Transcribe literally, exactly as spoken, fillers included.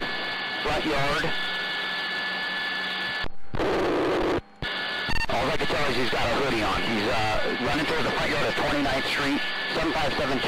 Front yard. All I can tell is he's got a hoodie on. He's uh, running towards the front yard of twenty-ninth Street, seven five seven